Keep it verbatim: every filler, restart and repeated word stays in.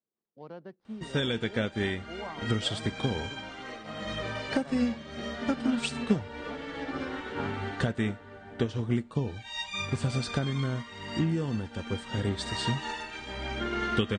Θέλετε κάτι δροσιστικό, κάτι απολαυστικό, κάτι τόσο γλυκό που θα σας κάνει να λιώνετε από ευχαρίστηση? Τότε